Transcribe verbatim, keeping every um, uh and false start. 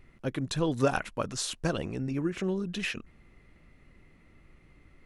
I can tell that by the spelling in the original edition.